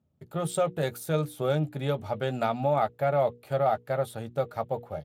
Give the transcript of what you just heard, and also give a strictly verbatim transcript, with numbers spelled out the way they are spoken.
Microsoft Excel ସ୍ୱୟଂକ୍ରିୟ ଭାବେ ନାମ ଆକାର ଅକ୍ଷର ଆକାର ସହିତ ଖାପ ଖୁଆଏ